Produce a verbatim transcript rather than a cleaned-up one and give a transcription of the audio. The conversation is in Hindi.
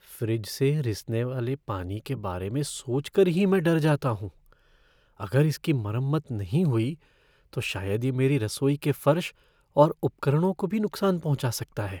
फ़्रिज से रिसने वाले पानी के बारे में सोच कर ही मैं डर जाता हूँ। अगर इसकी मरम्मत नहीं हुई तो शायद ये मेरी रसोई के फ़र्श और उपकरणों को भी नुकसान पहुँचा सकता है।